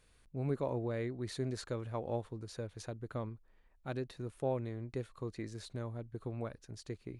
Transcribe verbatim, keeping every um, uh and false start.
When we got away, we soon discovered how awful the surface had become. Added to the forenoon difficulties, the snow had become wet and sticky.